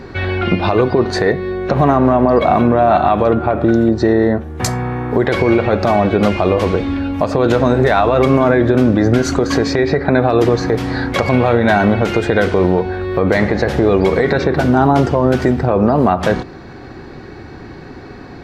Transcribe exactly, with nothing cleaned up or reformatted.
ভালো করছে, তখন আমরা আমার আমরা আবার ভাবি যে ওইটা করলে হয়তো আমার জন্য ভালো হবে। অথবা যখন দেখি আবার অন্য আরেকজন বিজনেস করছে, সে সেখানে ভালো করছে, তখন ভাবি না আমি হয়তো সেটা করব বা ব্যাংকে চাকরি করব, এটা সেটা নানান ধরনের চিন্তা ভাবনা মাথায়